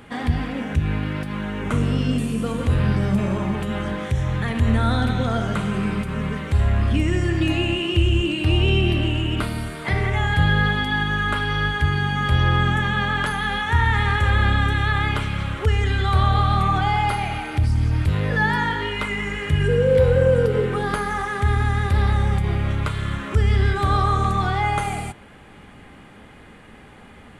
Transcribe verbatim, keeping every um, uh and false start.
We both know I'm not what you, you need, and I will always love you. I will always